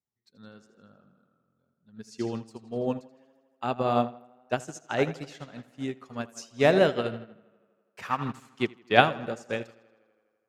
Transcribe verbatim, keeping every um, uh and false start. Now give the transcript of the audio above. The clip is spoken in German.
eine, eine Mission zum Mond. Aber dass es eigentlich schon einen viel kommerzielleren Kampf gibt, ja, um das Weltraum.